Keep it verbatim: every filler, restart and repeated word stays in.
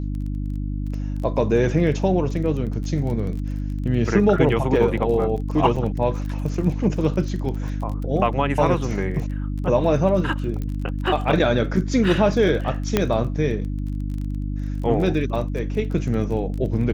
아까 내 생일 처음으로 챙겨준 그 친구는 이미 그래, 술 먹으러 그 녀석은 밖에 어디 간 거야? 어, 그 아. 녀석은 바, 바, 술 먹으러 나가가지고 아, 어? 낭만이 아, 사라졌네. 아, 낭만이 사라졌지. 아, 아니 아니야 그 친구 사실 아침에 나한테 어. 룸메들이 나한테 케이크 주면서 어 근데